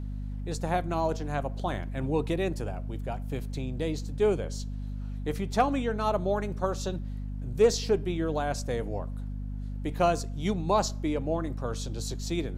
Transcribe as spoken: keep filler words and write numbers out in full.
is to have knowledge and have a plan. And we'll get into that. We've got fifteen days to do this. If you tell me you're not a morning person, this should be your last day of work, because you must be a morning person to succeed in